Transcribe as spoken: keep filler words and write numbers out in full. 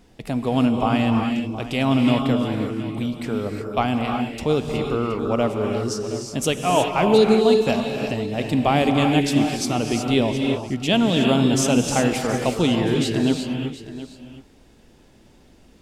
Like I'm going and buying a gallon of milk every week, or I'm buying a toilet paper or whatever it is. And it's like, oh, I really didn't like that thing. I can buy it again next week. It's not a big deal. You're generally running a set of tires for a couple of years, and they're